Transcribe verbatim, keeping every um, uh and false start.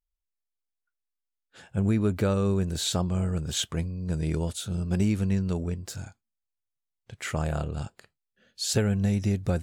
And we would go in the summer and the spring and the autumn and even in the winter to try our luck, serenaded by